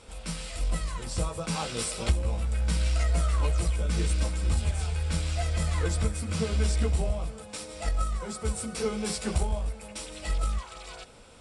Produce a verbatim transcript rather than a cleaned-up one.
Ich habe alles verloren und du vergisst noch nichts. Ich bin zum König geboren, ich bin zum König geboren.